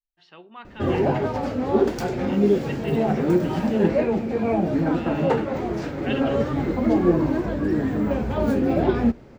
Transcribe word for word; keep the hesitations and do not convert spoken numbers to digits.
نفسه وما كان يعني